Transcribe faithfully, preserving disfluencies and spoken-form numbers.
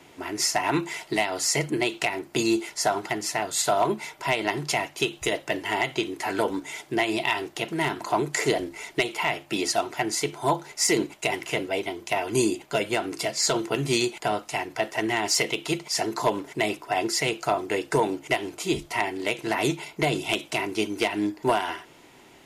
หมานสามแล้วเสร็จในกลางปีสองพันยี่สิบสองภายหลังจากที่เกิดปัญหาดินถล่มในอ่างเก็บน้ำของเขื่อนในท้ายปีสองพันสิบหกซึ่งการเคลื่อนไหวดังกล่าวนี้ก็ย่อมจะส่งผลดีต่อการพัฒนาเศรษฐกิจสังคมในแขวงเซกองโดยตรงดังที่ทานเหล็กไหลได้ให้การยืนยันว่า